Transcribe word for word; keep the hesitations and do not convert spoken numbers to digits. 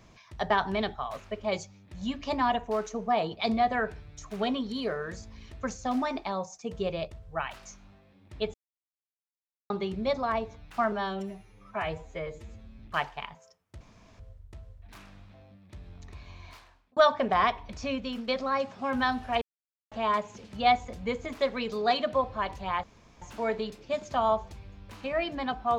about menopause, because you cannot afford to wait another twenty years for someone else to get it right. It's on the Midlife Hormone Crisis podcast. Welcome back to the Midlife Hormone Crisis podcast. Yes, this is the relatable podcast for the pissed off perimenopausal